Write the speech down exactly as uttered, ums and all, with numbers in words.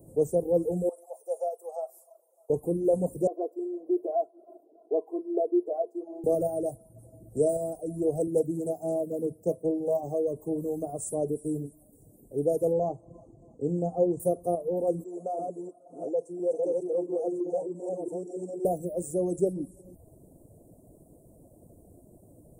وشر الأمور محدثاتها وكل محدثة بدعة وكل بدعة ضلالة. يا أيها الذين آمنوا اتقوا الله وكونوا مع الصادقين. عباد الله، إن أوثق عرى الإيمان التي يرتفع بها المؤمن في دين الله عز وجل